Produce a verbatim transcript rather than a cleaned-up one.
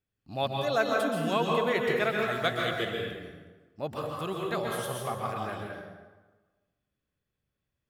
ମତେ ଲାଗୁଚି ମୁଁ ଆଉ କେବେ ଏଠିକାର ଖାଇବା ଖାଇପାରିବିନି। ମୋ ଭାତରୁ ଗୋଟେ ଅସରପା ବାହାରିଲାଣି।